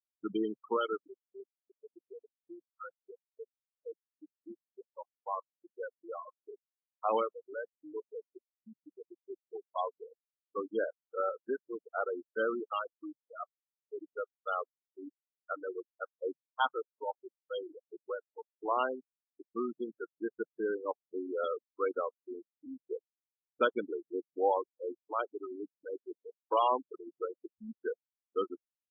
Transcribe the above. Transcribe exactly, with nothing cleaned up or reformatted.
to be incredibly difficult to get a good friendship to get the outfit. However, let's look at the pieces of the physical puzzle. So yes, uh, this was at a very high recap, thirty-seven thousand feet, and there was a, a catastrophic failure. It went from flying to cruising to disappearing off the uh, radar screen in Egypt. Secondly, it was a flight that originated from France and it was going to Egypt. So the